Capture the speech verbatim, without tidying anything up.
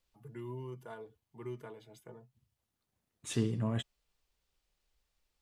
Brutal, brutal esa escena. Sí, no, es